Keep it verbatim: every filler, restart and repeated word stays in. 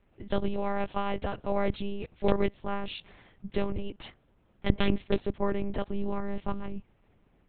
wrfi.org forward slash donate. And thanks for supporting W R F I.